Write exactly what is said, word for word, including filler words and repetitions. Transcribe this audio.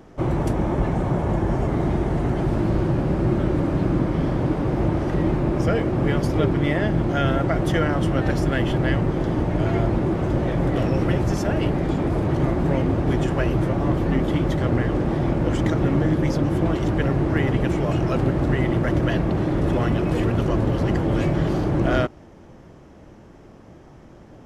So we are still up in the air, uh, about two hours from our destination now. Um, not a lot really to say. Apart from we're just waiting for afternoon tea to come round. Watched a couple of movies on the flight. It's been a really good flight. I would really recommend flying up here in the bubble, as they call it. Uh,